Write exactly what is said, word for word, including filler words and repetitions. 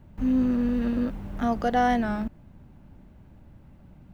อืมเอาก็ได้นะ